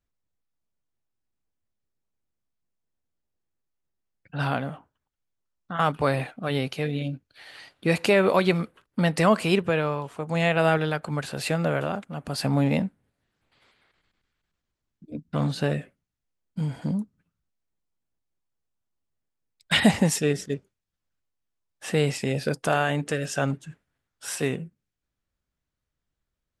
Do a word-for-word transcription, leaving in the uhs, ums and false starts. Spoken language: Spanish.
Claro. Ah, pues, oye, qué bien. Yo es que, oye, m- me tengo que ir, pero fue muy agradable la conversación, de verdad. La pasé muy bien. Entonces, ujú. Sí, sí. Sí, sí, eso está interesante. Sí.